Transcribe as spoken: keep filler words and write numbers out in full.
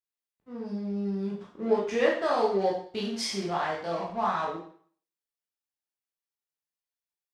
嗯，我觉得我比起来的话，